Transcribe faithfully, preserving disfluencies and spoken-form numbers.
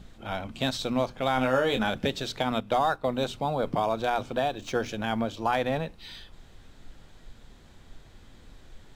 uh, Kinston, North Carolina area. Now the pitch is kind of dark on this one. We apologize for that. The church didn't have much light in it.